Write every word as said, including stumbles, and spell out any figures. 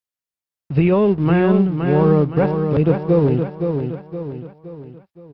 The old man wore a breastplate of gold.